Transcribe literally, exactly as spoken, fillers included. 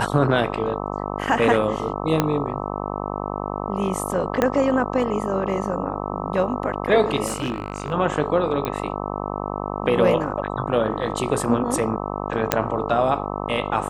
No, nada que ver. Pero bien, bien, bien. Listo. Creo que hay una peli sobre eso, ¿no? Jumper, creo Creo que que se llama. sí, si no mal recuerdo, creo que sí. Pero, Bueno. por ejemplo, el, el chico se, mon- se Ujú. teletransportaba eh, a